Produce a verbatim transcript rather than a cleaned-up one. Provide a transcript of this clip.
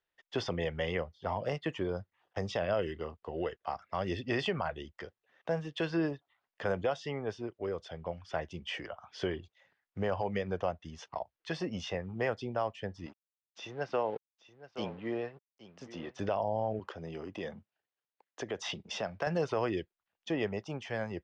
就什么也没有，然后哎就觉得很想要有一个狗尾巴，然后也是也是去买了一个，但是就是可能比较幸运的是我有成功塞进去啦，所以没有后面那段低潮。就是以前没有进到圈子里，其实那时候其实那时候隐约自己也知道哦，我可能有一点这个倾向，但那个时候也就也没进圈，也